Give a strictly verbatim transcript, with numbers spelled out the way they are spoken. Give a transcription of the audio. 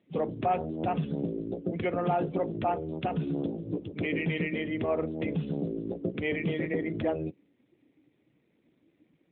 Troppatta, un giorno o l'altro patta, neri neri neri morti, neri neri neri pianti.